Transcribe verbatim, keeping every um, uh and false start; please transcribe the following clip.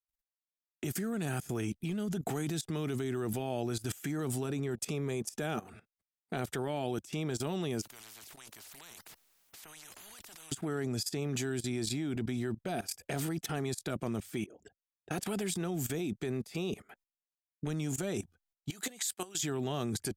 If you're an athlete, you know the greatest motivator of all is the fear of letting your teammates down. After all, a team is only as good as its weakest link. So you owe it to those wearing the same jersey as you to be your best every time you step on the field. That's why there's no vape in team. When you vape, you can expose your lungs to